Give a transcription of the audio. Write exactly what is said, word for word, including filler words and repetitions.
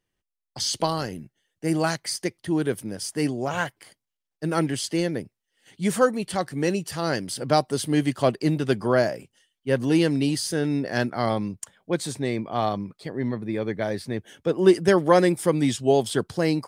a spine. They lack stick-to-itiveness. They lack an understanding. You've heard me talk many times about this movie called Into the Gray. You had Liam Neeson and um, what's his name? Um, can't remember the other guy's name, but they're running from these wolves. They're playing